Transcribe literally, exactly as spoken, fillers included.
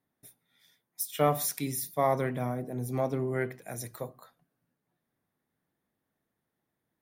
Ostrovsky's father died and his mother worked as a cook.